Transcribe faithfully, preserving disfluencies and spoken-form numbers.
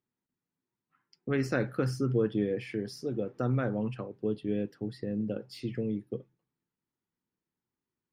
威塞克斯伯爵是四个丹麦王朝伯爵头衔的其中一个。